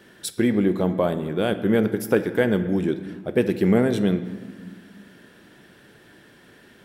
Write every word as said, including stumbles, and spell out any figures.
с прибылью компании, да, примерно представить, какая она будет. Опять-таки менеджмент